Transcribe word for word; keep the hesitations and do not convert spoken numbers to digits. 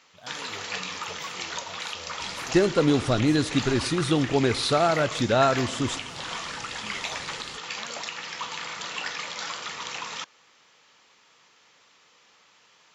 setenta mil famílias que precisam começar a tirar o sustento.